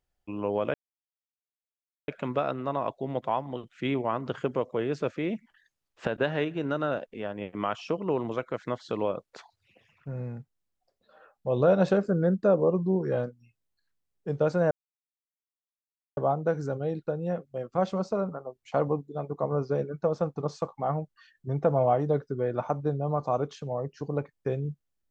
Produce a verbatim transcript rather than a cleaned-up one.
ولكن بقى ان انا اكون متعمق فيه وعندي خبرة كويسة فيه، فده هيجي ان انا يعني مع الشغل والمذاكرة في نفس الوقت. مم. والله انا شايف ان انت برضو يعني انت مثلا يبقى عندك زمايل تانية، ما ينفعش مثلا، انا مش عارف برضو الدنيا عندكم عامله ازاي، ان انت مثلا تنسق معاهم ان انت مواعيدك تبقى لحد ما ما تعرضش مواعيد شغلك التاني.